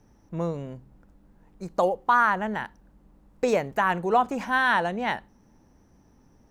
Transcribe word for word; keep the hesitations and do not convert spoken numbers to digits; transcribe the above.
มึงอีโต๊ะป้านั่นน่ะเปลี่ยนจานกูรอบที่ห้าแล้วเนี่ย